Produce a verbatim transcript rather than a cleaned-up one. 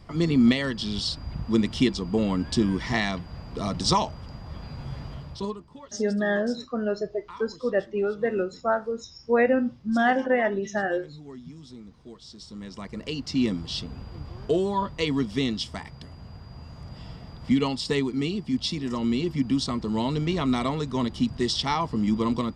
Many marriages, when the kids are born, to have uh, dissolved. So the court relacionados con los efectos curativos de los fagos fueron mal realizados. Who are using the court system as like an A T M machine or a revenge factor. If you don't stay with me, if you cheated on me, if you do something wrong to me, I'm not only going to keep this child from you, but I'm going to